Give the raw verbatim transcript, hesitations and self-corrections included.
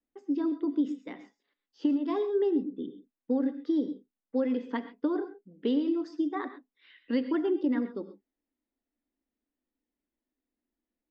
y autopistas. Generalmente, ¿por qué? Por el factor velocidad. Recuerden que en autopistas